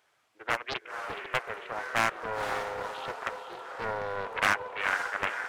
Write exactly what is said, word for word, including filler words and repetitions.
dobbiamo dire che è stato risultato soprattutto grazie anche alla